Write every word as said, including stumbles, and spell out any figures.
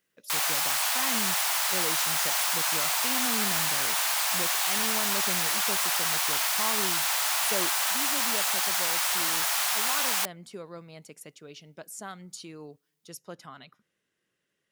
with your best friends, relationships with your family members, with anyone within your ecosystem, with your colleagues. So these will be applicable to a lot of them to a romantic situation, but some to just platonic